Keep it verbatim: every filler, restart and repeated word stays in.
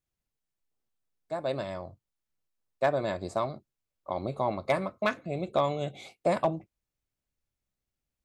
Cá bảy màu. Cá bảy màu thì sống. Còn mấy con mà cá mắt mắt hay mấy con cá ông